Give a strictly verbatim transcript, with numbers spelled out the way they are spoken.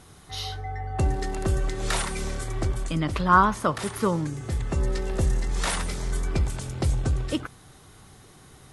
in a class of its own.